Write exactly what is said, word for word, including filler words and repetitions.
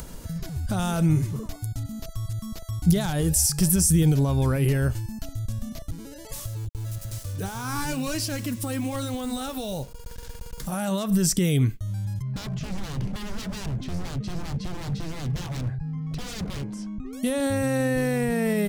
Um, yeah, it's because this is the end of the level right here. I wish I could play more than one level. I love this game. Yay!